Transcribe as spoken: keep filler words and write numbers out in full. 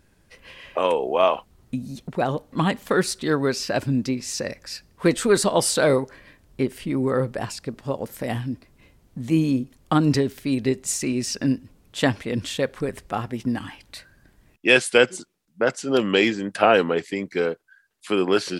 Oh, wow. Well, my first year was seventy-six, which was also, if you were a basketball fan, the undefeated season championship with Bobby Knight. Yes, that's that's an amazing time. I think uh, for the listeners,